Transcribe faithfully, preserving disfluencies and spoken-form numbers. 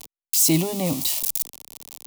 selvudnævnt